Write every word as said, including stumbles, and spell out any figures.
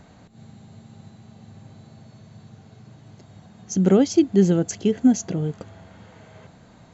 сбросить до заводских настроек